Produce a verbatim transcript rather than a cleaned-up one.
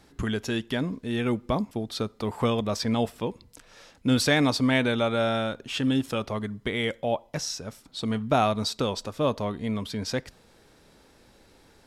Politiken i Europa fortsätter skörda sina offer. Nu senast så meddelade kemiföretaget B A S F, som är världens största företag inom sin sektor,